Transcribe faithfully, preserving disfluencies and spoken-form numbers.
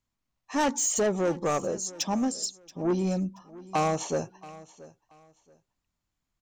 had several brothers, Thomas, William, Arthur,